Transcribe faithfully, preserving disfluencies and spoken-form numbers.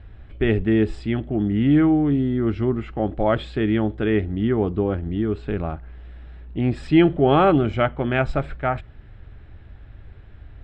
perder cinco mil e os juros compostos seriam três mil ou dois mil, sei lá. Em cinco anos já começa a ficar